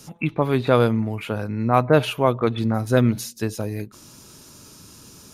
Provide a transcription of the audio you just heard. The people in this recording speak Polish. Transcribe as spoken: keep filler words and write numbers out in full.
i powiedziałem mu, że nadeszła godzina zemsty za jego